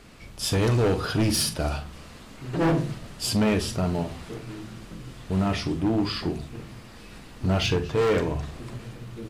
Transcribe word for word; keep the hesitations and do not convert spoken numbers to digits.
celog Hrista smestamo u našu dušu, naše telo,